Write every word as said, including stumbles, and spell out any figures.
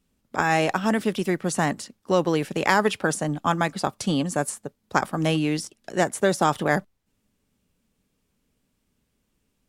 by one hundred fifty-three percent globally for the average person on Microsoft Teams. That's the platform they use. That's their software.